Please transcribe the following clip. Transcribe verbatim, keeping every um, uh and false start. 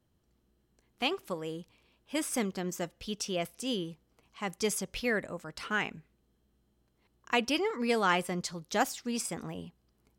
Thankfully, his symptoms of P T S D have disappeared over time. I didn't realize until just recently